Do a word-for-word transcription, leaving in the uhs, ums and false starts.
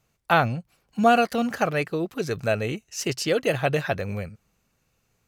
आं माराथन खारनायखौ फोजोबनानै सेथिआव देरहानो हादोंमोन।